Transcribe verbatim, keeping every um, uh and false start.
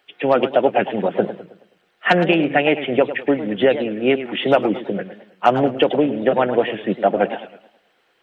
집중하겠다고 밝힌 것은 한 개 이상의 진격축을 유지하기 위해 부심하고 있음을 암묵적으로 인정하는 것일 수 있다고 밝혔습니다.